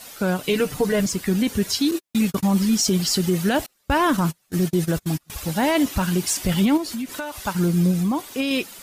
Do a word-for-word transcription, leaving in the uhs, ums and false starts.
Et le problème, c'est que les petits, ils grandissent et ils se développent par le développement corporel, par l'expérience du corps, par le mouvement. Et